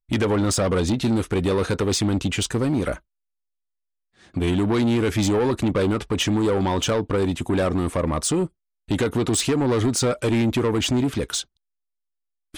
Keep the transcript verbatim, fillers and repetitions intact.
и довольно сообразительны в пределах этого семантического мира. Да и любой нейрофизиолог не поймет, почему я умолчал про ретикулярную формацию и как в эту схему ложится ориентировочный рефлекс.